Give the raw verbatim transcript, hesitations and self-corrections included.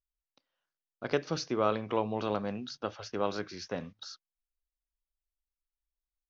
Aquest festival inclou molts elements de festivals existents.